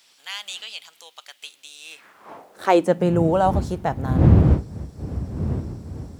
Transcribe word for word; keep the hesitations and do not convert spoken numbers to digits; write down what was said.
หน้านี้ก็เห็นทำตัวปกติดีใครจะไปรู้แล้วเขาคิดแบบนั้น